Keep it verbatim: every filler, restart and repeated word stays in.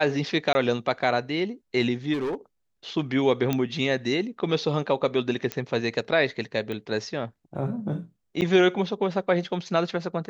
As gente ficaram olhando pra cara dele, ele virou, subiu a bermudinha dele, começou a arrancar o cabelo dele que ele sempre fazia aqui atrás, aquele cabelo atrás assim, ó. Aham. E virou e começou a conversar com a gente como se nada tivesse acontecido.